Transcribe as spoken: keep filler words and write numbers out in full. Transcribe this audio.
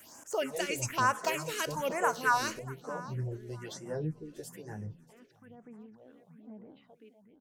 สนใจสิคะแก๊งพาทัวร์ด้วยเหรอคะ